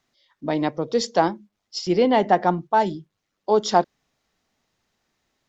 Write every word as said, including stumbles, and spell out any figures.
Baina protesta, sirena eta kanpai hots artean jarraitzen du.